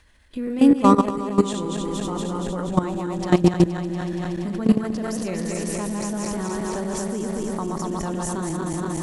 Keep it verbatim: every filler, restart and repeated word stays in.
He remained long with the usual with his bottle of wine and dining, and when he went upstairs, he sat himself down and fell asleep, almost without a sign.